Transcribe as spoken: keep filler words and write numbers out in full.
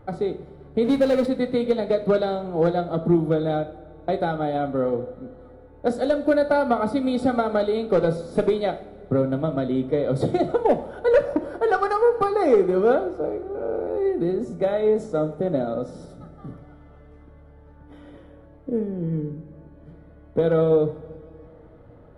Kasi hindi talaga siya titigil hanggat walang, walang approval na, ay tama yan bro. Tapos alam ko na tama kasi minsan mamaliin ko, tapos sabihin niya, bro naman mali kayo. O sabi mo, alam, alam mo naman pala eh, di ba? So, uh, this guy is something else. Pero,